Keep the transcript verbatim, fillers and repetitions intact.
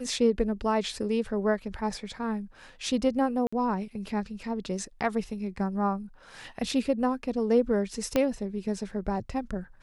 She had been obliged to leave her work and pass her time. She did not know why. In counting cabbages, everything had gone wrong, and she could not get a laborer to stay with her because of her bad temper.